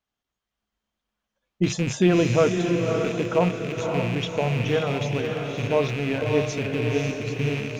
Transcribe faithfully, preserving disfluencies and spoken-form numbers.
He sincerely hoped that the conference would respond generously to Bosnia-Herzegovina's needs.